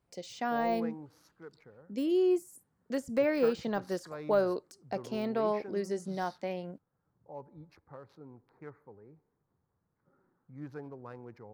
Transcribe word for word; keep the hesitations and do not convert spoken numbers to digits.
to shine. These, this variation of this quote, a candle loses nothing, of each person carefully, using the language of